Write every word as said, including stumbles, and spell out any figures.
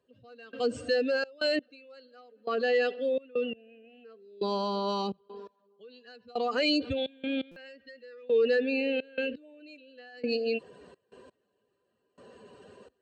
خلق السماوات والأرض ليقولن الله قل أفرأيتم ما تدعون من دون الله إن